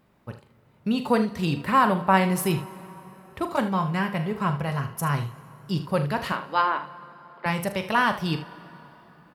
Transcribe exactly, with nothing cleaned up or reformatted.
มีคนถีบข้าลงไปนะสิทุกคนมองหน้ากันด้วยความประหลาดใจอีกคนก็ถามว่าใครจะไปกล้าถีบ